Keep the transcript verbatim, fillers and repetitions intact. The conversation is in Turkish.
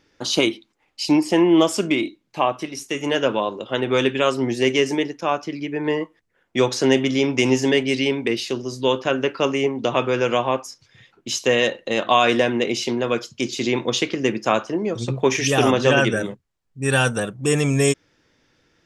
Şey, şimdi senin nasıl bir tatil istediğine de bağlı. Hani böyle biraz müze gezmeli tatil gibi mi? Yoksa ne bileyim denizime gireyim, beş yıldızlı otelde kalayım, daha böyle rahat işte e, ailemle, eşimle vakit geçireyim. O şekilde bir tatil mi yoksa Ya koşuşturmacalı gibi birader, mi? birader benim ne